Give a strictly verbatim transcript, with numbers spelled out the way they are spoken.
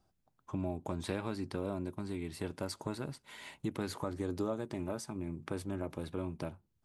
como consejos y todo de dónde conseguir ciertas cosas. Y pues cualquier duda que tengas también pues me la puedes preguntar.